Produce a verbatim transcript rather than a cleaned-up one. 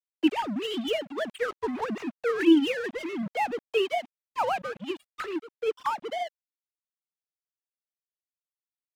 thirty years and is devastated. However, he's previously positive.